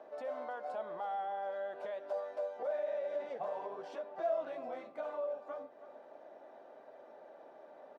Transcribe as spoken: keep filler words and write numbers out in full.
Timber to market, way ho, shipbuilding we go from